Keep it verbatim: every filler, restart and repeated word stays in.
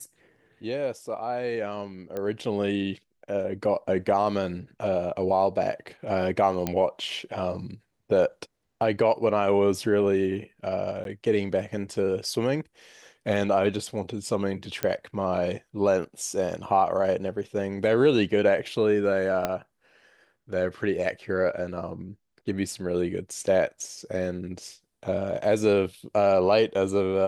Yeah, so I um originally uh, got a Garmin uh, a while back, a Garmin watch um that I got when I was really uh getting back into swimming, and I just wanted something to track my lengths and heart rate and everything. They're really good actually. They uh they're pretty accurate and um give you some really good stats. And uh as of uh late as of